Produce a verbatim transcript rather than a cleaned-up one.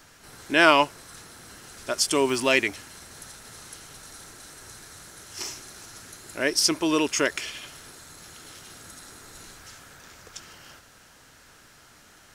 Now that stove is lighting. Alright, simple little trick.